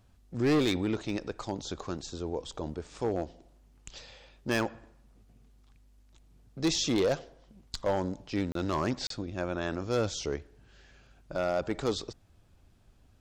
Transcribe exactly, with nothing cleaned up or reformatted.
Really, we're looking at the consequences of what's gone before. Now, this year, on June the ninth, we have an anniversary, uh, because